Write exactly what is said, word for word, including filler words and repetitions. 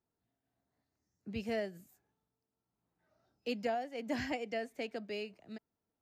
because it does, it does, it does take a big